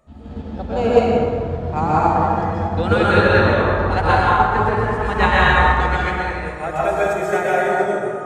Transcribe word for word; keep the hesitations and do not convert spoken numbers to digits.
कपड़े हाँ दोनों ही ले लो। अगर आपको समझ आया